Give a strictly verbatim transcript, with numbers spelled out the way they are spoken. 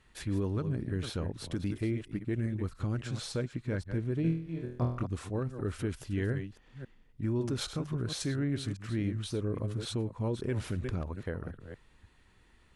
If you will limit yourselves to the age beginning with conscious psychic activity up to the fourth or fifth year, you will discover a series of dreams that are of a so-called infantile character.